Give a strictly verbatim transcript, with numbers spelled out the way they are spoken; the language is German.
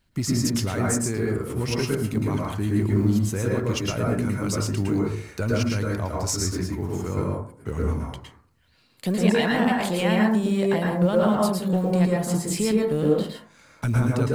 bis ins Kleinste Vorschriften gemacht kriege und nicht selber gestalten kann, was ich tue, dann steigt auch das Risiko für Burnout. Können Sie einmal erklären, wie ein Burnout-Syndrom diagnostiziert wird? Anhand der